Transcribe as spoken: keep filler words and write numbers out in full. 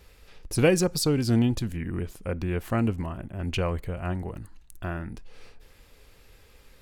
Today's episode is an interview with a dear friend of mine, Angelica Angwin, and